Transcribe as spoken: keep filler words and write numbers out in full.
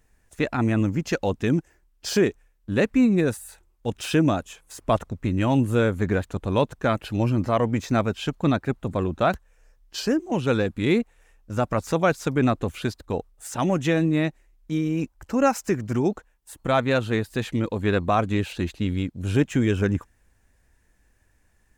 a mianowicie o tym, czy lepiej jest otrzymać w spadku pieniądze, wygrać totolotka, czy może zarobić nawet szybko na kryptowalutach, czy może lepiej zapracować sobie na to wszystko samodzielnie i która z tych dróg sprawia, że jesteśmy o wiele bardziej szczęśliwi w życiu, jeżeli